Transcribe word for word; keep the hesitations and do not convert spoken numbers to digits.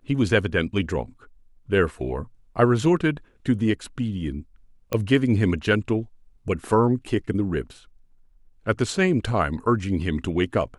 He was evidently drunk. Therefore, I resorted to the expedient of giving him a gentle but firm kick in the ribs, at the same time urging him to wake up.